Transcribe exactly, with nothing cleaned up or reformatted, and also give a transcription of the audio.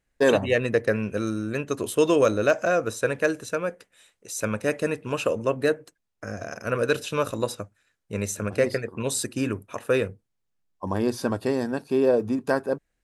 معرفش يعني ده كان اللي انت تقصده ولا لأ، بس انا كلت سمك. السمكية كانت ما شاء الله بجد. آه، انا ما قدرتش ان انا اخلصها. يعني ما السمكية هي كانت نص كيلو حرفيا. ما هي السمكية هناك هي دي بتاعت